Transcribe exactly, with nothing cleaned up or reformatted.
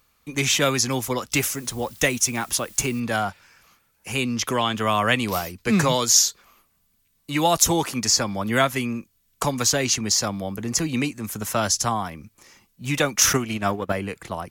this show is an awful lot different to what dating apps like Tinder, Hinge, Grindr are anyway, because mm. you are talking to someone, you're having conversation with someone, but until you meet them for the first time, you don't truly know what they look like.